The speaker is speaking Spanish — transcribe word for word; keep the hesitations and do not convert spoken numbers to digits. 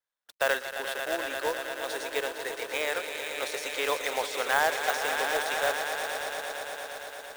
el discurso público, no sé si quiero entretener, no sé si quiero emocionar haciendo música.